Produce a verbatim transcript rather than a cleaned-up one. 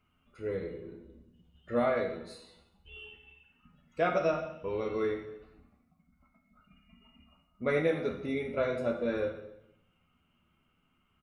Trail. Trials. क्या पता होगा कोई महीने में तो तीन ट्रायल्स आते हैं।